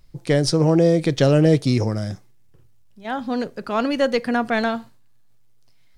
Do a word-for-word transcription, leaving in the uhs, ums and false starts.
Cancel ਹੋਣੇ ਕਿ ਚੱਲਣੇ ਕੀ ਹੋਣਾ ਹੈ? ਯਾ ਹੁਣ ਇਕੋਨਮੀ ਦਾ ਦੇਖਣਾ ਪੈਣਾ